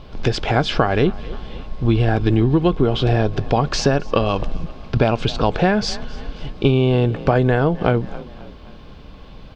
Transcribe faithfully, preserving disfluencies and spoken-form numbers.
this past Friday. We had the new rulebook. We also had the box set of the Battle for Skull Pass, and by now I